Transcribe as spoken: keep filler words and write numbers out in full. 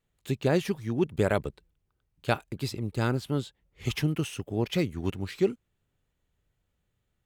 ژٕ کیٛاز چھکھ یوٗت بے ربط؟ کیٛاہ أکس امتحانس منٛز ہیٚچھن تہٕ سکور چھا یوٗت مشکل؟